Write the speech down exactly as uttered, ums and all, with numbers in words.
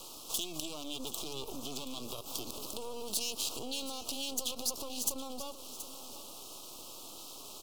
Kingi, a nie dopiero duże mandaty. Bo ludzi nie ma pieniędzy, żeby zapłacić te mandaty.